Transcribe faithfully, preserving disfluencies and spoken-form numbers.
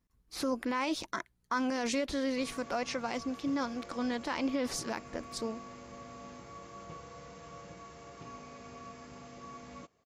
Zugleich engagierte sie sich für deutsche Waisenkinder und gründete ein Hilfswerk dazu.